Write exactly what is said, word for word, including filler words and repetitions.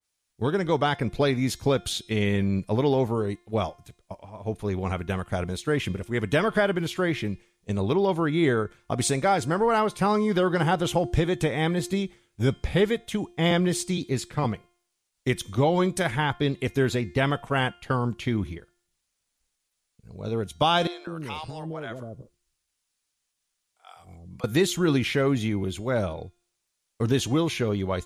We're going to go back and play these clips in a little over a, well, hopefully we won't have a Democrat administration, but if we have a Democrat administration in a little over a year, I'll be saying, guys, remember when I was telling you they were going to have this whole pivot to amnesty? The pivot to amnesty is coming. It's going to happen if there's a Democrat term two here. Whether it's Biden or Kamala or whatever. Um, but this really shows you as well, or this will show you, I